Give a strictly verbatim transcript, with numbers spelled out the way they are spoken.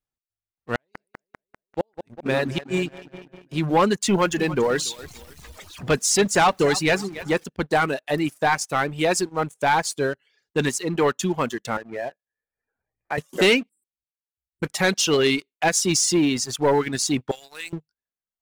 right? Man, he he won the two hundred indoors, but since outdoors, he hasn't yet to put down any fast time. He hasn't run faster than his indoor two hundred time yet. I think potentially S E Cs is where we're going to see Bowling